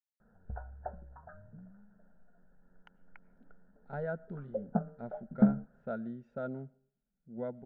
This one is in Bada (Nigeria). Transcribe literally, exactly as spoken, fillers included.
Ayatuli afuka sali sanu guabu